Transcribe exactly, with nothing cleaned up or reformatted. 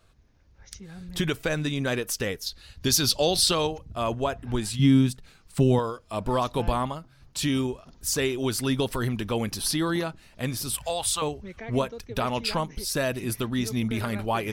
to defend the United States. This is also uh, what was used for uh, Barack Obama to say it was legal for him to go into Syria. And this is also what Donald Trump said is the reasoning behind why